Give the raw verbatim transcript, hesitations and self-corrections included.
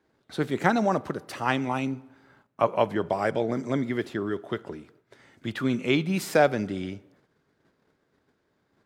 So if you kind of want to put a timeline of, of your Bible, let, let me give it to you real quickly. Between A D seventy